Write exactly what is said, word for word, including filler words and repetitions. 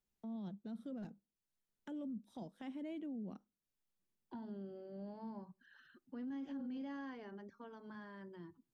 อดแล้วคือแบบอารมณ์ขอแค่ให้ได้ดูอ่ะอ๋อโอ้ยไม่เอทำไม่ได้ออ่ะมันทรมานอ่ะ